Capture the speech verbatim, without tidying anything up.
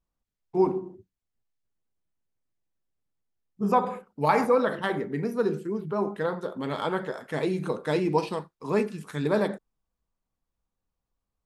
قول. بالظبط. وعايز اقول لك حاجه بالنسبه للفلوس بقى والكلام ده، ما انا انا ك- كاي كاي بشر غايتي، خلي بالك